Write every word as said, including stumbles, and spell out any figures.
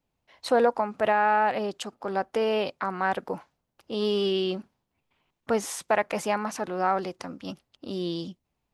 Suelo comprar eh, chocolate amargo y pues para que sea más saludable también. Y